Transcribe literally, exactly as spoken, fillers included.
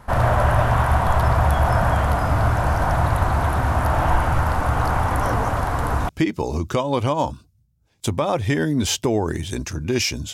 People who call it home. It's about hearing the stories and traditions